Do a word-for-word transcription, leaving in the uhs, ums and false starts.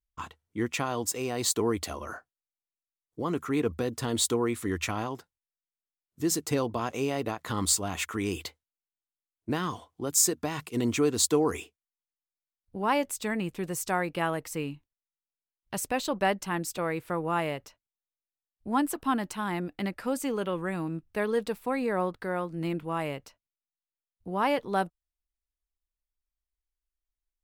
Your child's A I storyteller. Want to create a bedtime story for your child? Visit talebot A I dot com slash create. Now, let's sit back and enjoy the story. Wyatt's Journey Through the Starry Galaxy. A special bedtime story for Wyatt. Once upon a time, in a cozy little room, there lived a four-year-old girl named Wyatt. Wyatt loved